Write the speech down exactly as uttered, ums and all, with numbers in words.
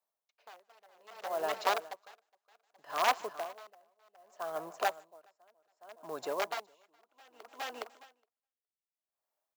मोलाचेर धा फुटां सामक्या म्हजे वटेन